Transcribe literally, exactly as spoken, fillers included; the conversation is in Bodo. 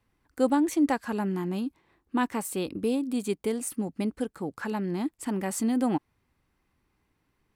गोबां सिन्था खालामनानै माखासे बे डिजिटेल्स मुभमेन्टफोरखौ खालामनो सानगासिनो दङ।